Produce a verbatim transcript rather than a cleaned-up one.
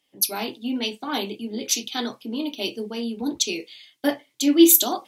right? You may find that you literally cannot communicate the way you want to. But do we stop?